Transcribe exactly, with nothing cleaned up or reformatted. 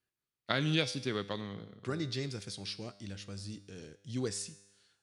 À l'université, ouais, pardon. Bronny James a fait son choix. Il a choisi euh, U S C.